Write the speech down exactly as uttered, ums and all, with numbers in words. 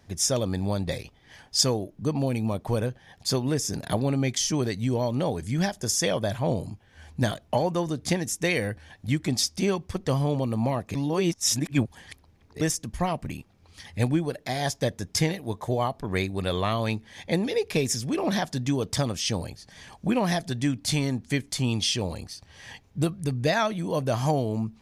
could sell them in one day. So good morning, Marquetta. So listen, I want to make sure that you all know if you have to sell that home, now, although the tenant's there, you can still put the home on the market. List the property. And we would ask that the tenant will cooperate with allowing, in many cases, we don't have to do a ton of showings. We don't have to do ten, fifteen showings. The, the value of the home